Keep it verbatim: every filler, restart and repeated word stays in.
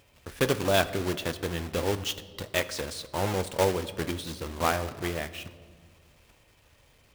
A fit of laughter which has been indulged to excess almost always produces a violent reaction.